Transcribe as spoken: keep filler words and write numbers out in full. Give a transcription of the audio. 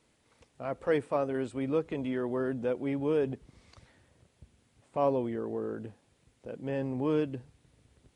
I pray, Father, as we look into your word, that we would follow your word, that men would